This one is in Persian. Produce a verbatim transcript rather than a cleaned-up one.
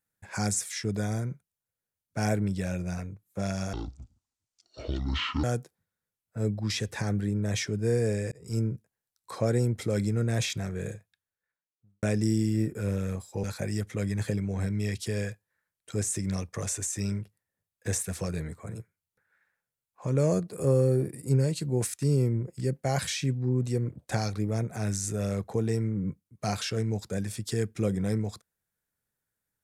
حذف شدن برمیگردن و شاید گوش تمرین نشده این کار این پلاگین رو نشنوه، ولی خب بالاخره یه پلاگین خیلی مهمیه که تو سیگنال پروسسینگ استفاده میکنیم. حالا اینایی که گفتیم یه بخشی بود، یه تقریبا از کل این بخشای مختلفی که پلاگین های مختلف